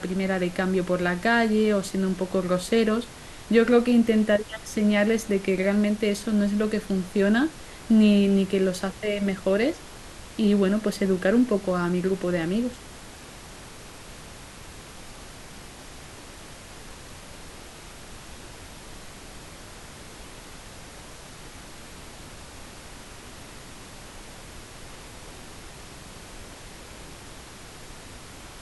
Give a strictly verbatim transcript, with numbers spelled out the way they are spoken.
primera de cambio por la calle o siendo un poco groseros. Yo creo que intentaría enseñarles de que realmente eso no es lo que funciona ni, ni que los hace mejores y bueno, pues educar un poco a mi grupo de amigos.